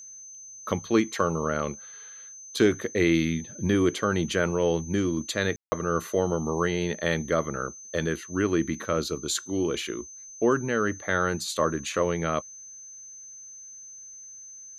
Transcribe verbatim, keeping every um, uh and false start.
complete turnaround. Took a new attorney general, new lieutenant governor, former Marine, and governor. And it's really because of the school issue. Ordinary parents started showing up.